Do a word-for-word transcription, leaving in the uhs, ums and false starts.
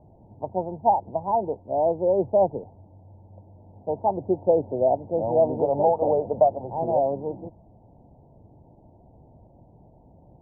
Because in fact, behind it there is the A thirty. So it can't be too close to that because no, you've got a motorway at the back of it. I know.